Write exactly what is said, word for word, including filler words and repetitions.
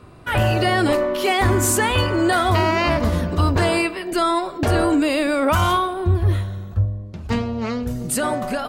And I can't say no, but baby, don't do me wrong. Don't go.